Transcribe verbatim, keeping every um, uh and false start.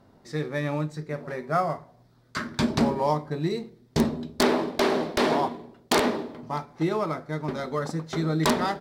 Você vem aonde você quer pregar, ó. Coloca ali. Ó. Bateu, ela quer quando agora você tira o alicate.